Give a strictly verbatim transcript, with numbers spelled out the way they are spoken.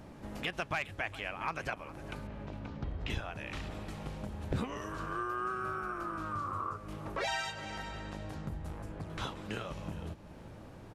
Get the bike back here on the double. Got it. Oh no.